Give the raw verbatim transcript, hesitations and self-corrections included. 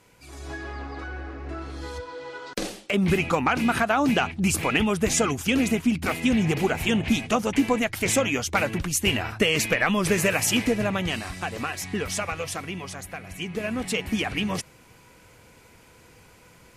En Bricomart Majadahonda disponemos de soluciones de filtración y depuración y todo tipo de accesorios para tu piscina. Te esperamos desde las siete de la mañana. Además, los sábados abrimos hasta las diez de la noche y abrimos